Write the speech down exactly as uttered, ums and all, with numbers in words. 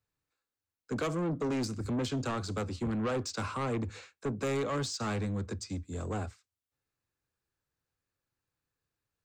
The government believes that the Commission talks about the human rights to hide that they are siding with the T P L F.